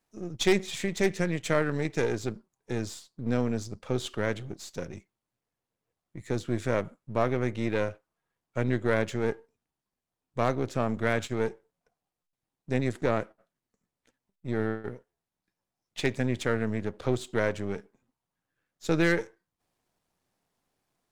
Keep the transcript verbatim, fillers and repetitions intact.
Sri Chaitanya Charitamrita is a is known as the postgraduate study, because we've had Bhagavad Gita undergraduate, Bhagavatam graduate, then you've got your Chaitanya Charitamrita postgraduate. So there,